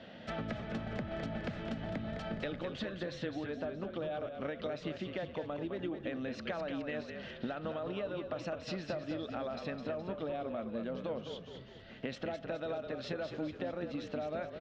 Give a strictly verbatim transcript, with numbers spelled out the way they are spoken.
El Consell de Seguretat Nuclear reclassifica com a nivell u en l'escala Inés l'anomalia del passat sis d'abril a la central nuclear Vandellòs dos. Es tracta de la tercera fuita registrada